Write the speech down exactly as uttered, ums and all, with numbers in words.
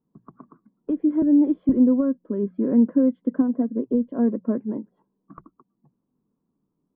If you have an issue in the workplace, you're encouraged to contact the H R department.